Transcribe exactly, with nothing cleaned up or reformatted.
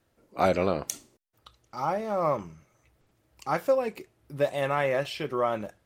I don't know. I um, I feel like the N I S should run